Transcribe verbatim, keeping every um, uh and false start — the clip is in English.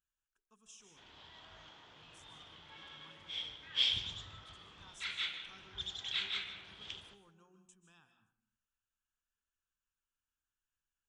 of a shore. Known to man.